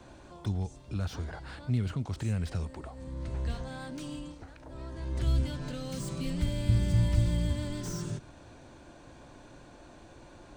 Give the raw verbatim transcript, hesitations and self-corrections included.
tuvo la suegra. Nieves con Costrina en estado puro.